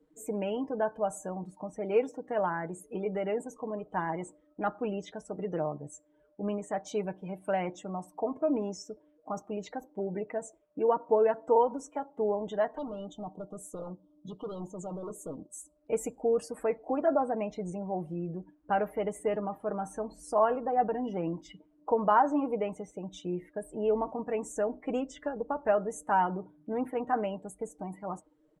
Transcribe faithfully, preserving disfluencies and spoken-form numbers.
fortalecimento da atuação dos conselheiros tutelares e lideranças comunitárias na política sobre drogas. Uma iniciativa que reflete o nosso compromisso com as políticas públicas e o apoio a todos que atuam diretamente na proteção de crianças e adolescentes. Esse curso foi cuidadosamente desenvolvido para oferecer uma formação sólida e abrangente, com base em evidências científicas e uma compreensão crítica do papel do Estado no enfrentamento às questões relacionadas.